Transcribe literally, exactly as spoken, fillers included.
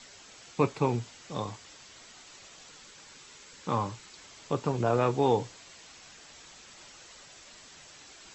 보통, 어, 어, 보통 나가고,